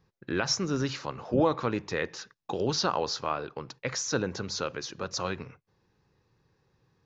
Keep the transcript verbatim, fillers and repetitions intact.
Lassen Sie sich von hoher Qualität, großer Auswahl und exzellentem Service überzeugen.